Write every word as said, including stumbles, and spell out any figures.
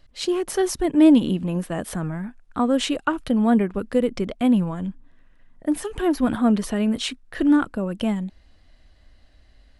She had so spent many evenings that summer, although she often wondered what good it did anyone, and sometimes went home deciding that she could not go again.